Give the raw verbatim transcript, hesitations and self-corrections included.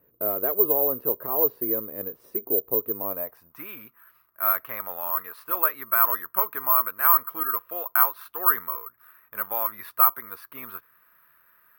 Uh, that was all until Colosseum and its sequel, Pokemon X D, uh, came along. It still let you battle your Pokemon, but now included a full-out story mode. It involved you stopping the schemes of